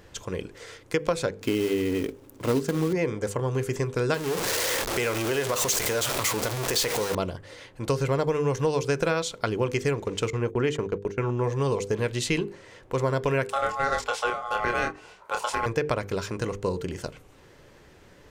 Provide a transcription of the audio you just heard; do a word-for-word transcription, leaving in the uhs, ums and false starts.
con él. ¿Qué pasa? Que reducen muy bien, de forma muy eficiente el daño, pero a niveles bajos te quedas absolutamente seco de mana. Entonces van a poner unos nodos detrás, al igual que hicieron con Chaos Inoculation, que pusieron unos nodos de Energy Shield, pues van a poner aquí para que la gente los pueda utilizar.